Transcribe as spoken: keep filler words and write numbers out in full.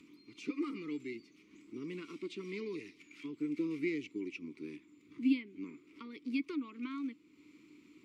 A čo mám robiť? Mamina Apača miluje. A okrem toho vieš, kvôli čomu to je. Viem, no. Ale je to normálne?